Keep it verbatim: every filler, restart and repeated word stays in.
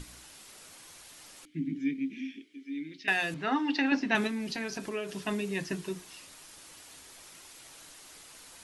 Sí, sí, muchas, no, muchas gracias y también muchas gracias por lo de tu familia, siento